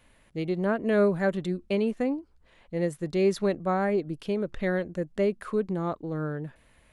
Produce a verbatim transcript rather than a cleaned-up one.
They did not know how to do anything, and as the days went by, it became apparent that they could not learn.